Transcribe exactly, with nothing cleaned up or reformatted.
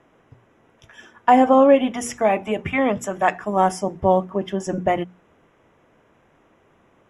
I have already described the appearance of that colossal bulk which was embedded